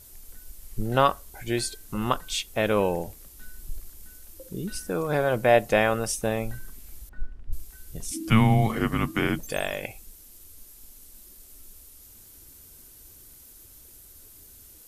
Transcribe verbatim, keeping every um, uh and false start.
Not produced much at all. Are you still having a bad day on this thing? It's still having a bad day.